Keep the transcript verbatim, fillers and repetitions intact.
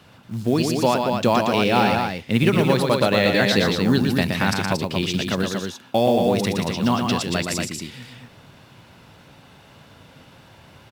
VoiceBot dot A I. And if you don't know VoiceBot dot A I, they're actually a really fantastic publication that covers all voice technology, not just Lexi.